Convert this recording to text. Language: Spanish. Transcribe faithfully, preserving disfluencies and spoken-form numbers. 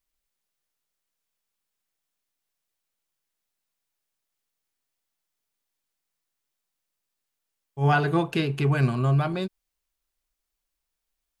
O algo que, que bueno, normalmente